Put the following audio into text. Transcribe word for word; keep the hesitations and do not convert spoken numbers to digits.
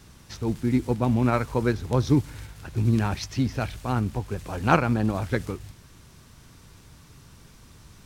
Vstoupili oba monarchové z vozu a tu mi náš císař pán poklepal na rameno a řekl: